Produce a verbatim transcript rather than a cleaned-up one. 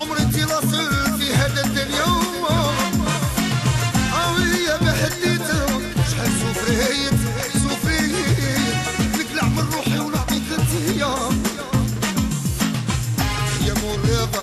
عمرتي لاصل في هذا الدنيا عاوية بحديتها شحال سفريت سفريت نكلع من روحي ونعطيك انتيا يا مريضة